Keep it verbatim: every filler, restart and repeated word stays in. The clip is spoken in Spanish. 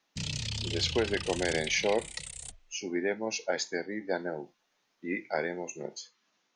Después de comer en Shore, subiremos a Esterri d'Àneu y haremos noche.